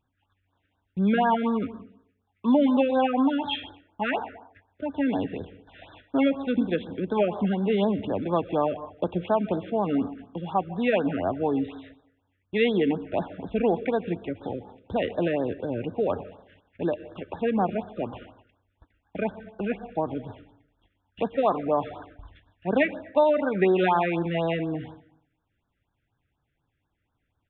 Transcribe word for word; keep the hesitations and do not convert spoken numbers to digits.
Men måndagar annars, nej, tackar jag nej till. Men jag vet inte, vet du vad som hände egentligen? Det var att jag, jag tog fram telefonen och så hade jag den här voice-grejen uppe. Och så råkade jag trycka på play, eller äh, record. Eller, vad säger man, record? Record. Record då. Rekordilainen.